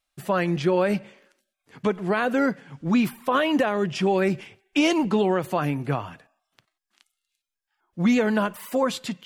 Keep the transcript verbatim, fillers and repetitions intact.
find joy, but rather we find our joy in glorifying God. We are not forced to